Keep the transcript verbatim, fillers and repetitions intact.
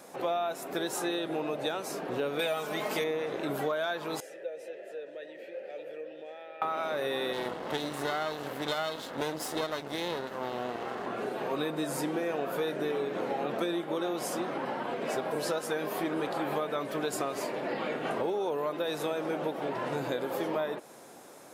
Pas stressé mon audience, j'avais envie qu'ils voyagent aussi dans cet magnifique environnement et paysage, village, même s'il y a la guerre, on, on est des humains, on, fait des, on peut rigoler aussi. C'est pour ça que c'est un film qui va dans tous les sens. Oh, au Rwanda, ils ont aimé beaucoup. Le film a été